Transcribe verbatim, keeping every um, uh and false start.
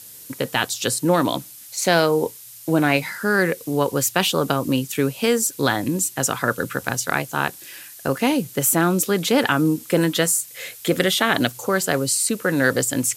that that's just normal. So when I heard what was special about me through his lens as a Harvard professor, I thought, okay, this sounds legit. I'm going to just give it a shot. And of course, I was super nervous and